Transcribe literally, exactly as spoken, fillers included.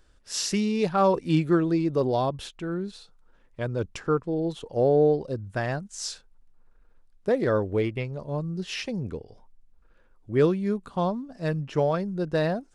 See how eagerly the lobsters and the turtles all advance. They are waiting on the shingle. Will you come and join the dance?